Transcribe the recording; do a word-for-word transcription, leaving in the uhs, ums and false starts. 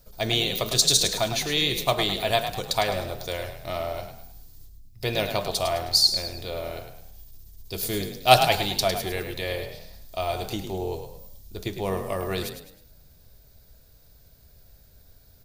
I mean, if I'm just, just a country, it's probably, I'd have to put Thailand up there. Uh, been there a couple times, and uh, the food, I, I can eat Thai food every day. Uh, the people, the people are, are really